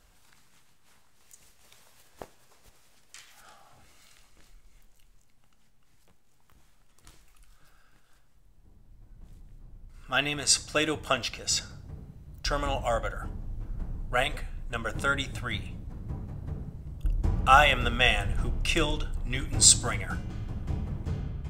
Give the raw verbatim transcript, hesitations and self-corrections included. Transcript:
My name is Plato Punchkiss, Terminal Arbiter, rank number thirty-three. I am the man who killed Newton Springer.